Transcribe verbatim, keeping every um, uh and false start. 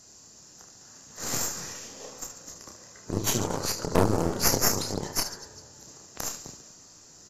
Ничего, с тобой можно сексом заняться.